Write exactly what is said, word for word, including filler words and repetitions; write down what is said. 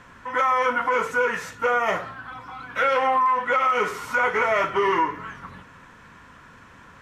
O lugar onde você está é um lugar sagrado.